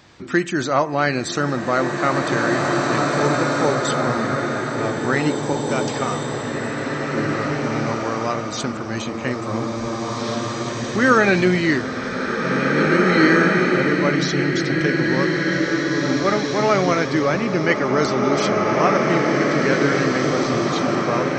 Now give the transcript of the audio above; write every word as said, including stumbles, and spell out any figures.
The preacher's outline and sermon Bible commentary and quoted the quotes from uh, brainy quote dot com. I don't know where a lot of this information came from. We are in a new year. In the new year, everybody seems to take a look. And what, do, what do I want to do? I need to make a resolution. A lot of people get together and make resolutions about